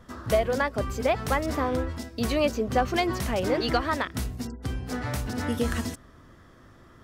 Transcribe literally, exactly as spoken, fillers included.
메로나 거치대 완성! 이 중에 진짜 프렌치파이는 이거 하나! 이게 가...